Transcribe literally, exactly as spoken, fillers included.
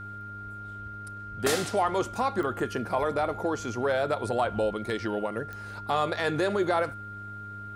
Then to our most popular kitchen color, that of course is red. That was a light bulb in case you were wondering. Um, and then we've got it